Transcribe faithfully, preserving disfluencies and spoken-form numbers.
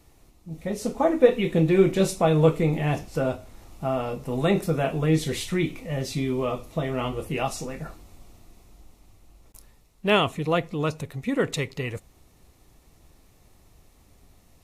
Okay, so quite a bit you can do just by looking at uh, uh, the length of that laser streak as you uh, play around with the oscillator. Now, if you'd like to let the computer take data